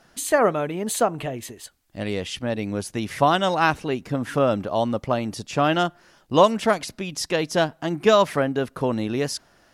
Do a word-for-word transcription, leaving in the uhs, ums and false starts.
ceremony in some cases. Ilya Schmedding was the final athlete confirmed on the plane to China, long track speed skater and girlfriend of Cornelius.